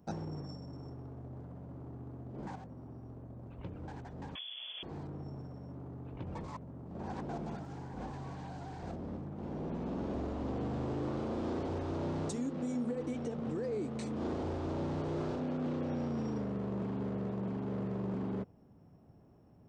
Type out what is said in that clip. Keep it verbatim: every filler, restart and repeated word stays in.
To be ready to brake.